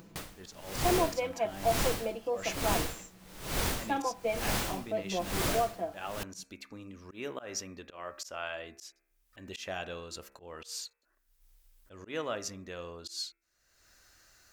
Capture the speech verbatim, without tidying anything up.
There's also some of them have offered medical supplies. Some of them have offered walking water. Balance between realizing the dark sides and the shadows, of course. Realizing those